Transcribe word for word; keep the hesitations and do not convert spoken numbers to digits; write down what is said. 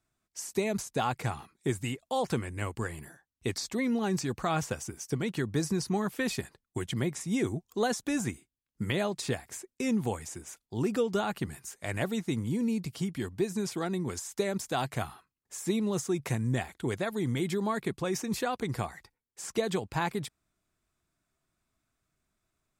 Stamps dot com is the ultimate no-brainer. It streamlines your processes to make your business more efficient, which makes you less busy. Mail checks, invoices, legal documents, and everything you need to keep your business running with Stamps dot com. Seamlessly connect with every major marketplace and shopping cart. Schedule package